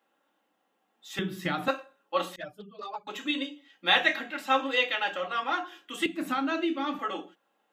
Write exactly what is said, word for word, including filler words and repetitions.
सिर्फ सियासत और सियासत तो अलावा कुछ भी नहीं। मैं तो खट्टर साहब नूं यह कहना चाहुंदा वां, तुसीं किसानां दी बांह फड़ो,